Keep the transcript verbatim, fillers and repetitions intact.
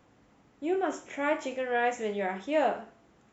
you must try chicken rice when you are here